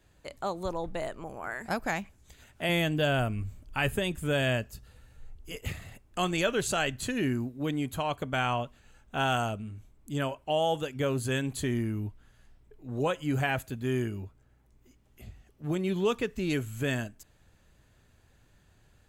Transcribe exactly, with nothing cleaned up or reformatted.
a little bit more. Okay. And um, I think that it, on the other side, too, when you talk about, um, you know, all that goes into what you have to do, when you look at the event,